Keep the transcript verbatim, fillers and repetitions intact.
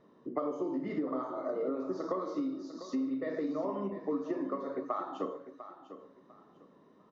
parlo solo di video, ma la stessa cosa si, si ripete in ogni tipologia di cosa che faccio.